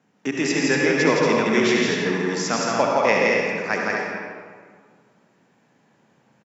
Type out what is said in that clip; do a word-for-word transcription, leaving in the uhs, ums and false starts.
It is in the nature of innovation that there will be some hot air and high light.